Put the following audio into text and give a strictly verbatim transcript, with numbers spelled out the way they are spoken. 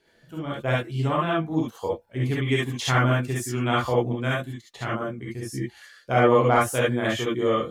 در ایران هم بود. خب اینکه میگه تو چمن کسی رو نخوابوندن، تو چمن به کسی در واقع بستری نشد یا